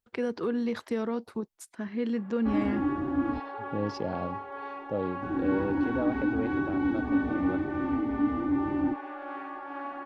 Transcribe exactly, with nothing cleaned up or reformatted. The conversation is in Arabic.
كده تقول لي اختيارات وتسهل لي الدنيا يعني. ماشي يا عم. طيب آه كده واحد واحد عامة. والله.